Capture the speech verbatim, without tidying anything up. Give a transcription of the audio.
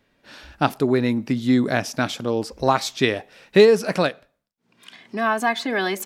after winning the U S Nationals last year. Here's a clip. No, I was actually really